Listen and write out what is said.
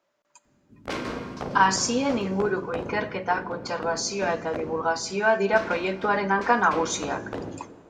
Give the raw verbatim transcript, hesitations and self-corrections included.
Hazien inguruko ikerketa, kontserbazioa eta dibulgazioa dira proiektuaren hanka nagusiak.